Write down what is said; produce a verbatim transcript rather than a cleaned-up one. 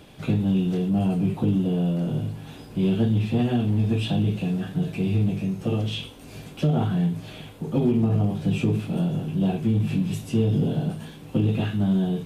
كان الماء بكل يغني فيها ما نكذبش عليك يعني احنا الكاهنة كان طرش بصراحة يعني. وأول مرة وقت نشوف لاعبين في الفستير يقول لك احنا